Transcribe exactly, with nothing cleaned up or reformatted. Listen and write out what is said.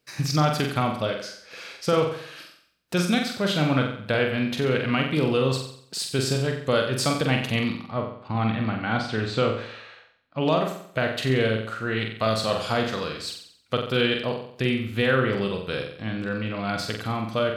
It's not too complex. So this next question I want to dive into, it might be a little specific, but it's something I came upon in my master's. So a lot of bacteria create biosolids hydrolase, but they they vary a little bit in their amino acid complex.